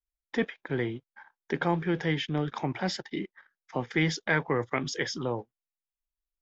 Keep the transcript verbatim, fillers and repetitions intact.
Typically, the computational complexity for these algorithms is low.